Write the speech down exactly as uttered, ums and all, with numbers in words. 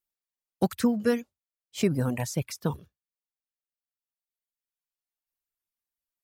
Oktober tjugohundrasexton.